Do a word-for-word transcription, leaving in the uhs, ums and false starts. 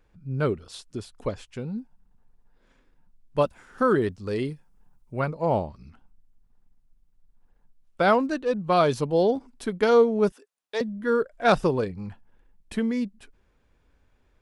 noticed this question, but hurriedly went on. Found it advisable to go with Edgar Atheling to meet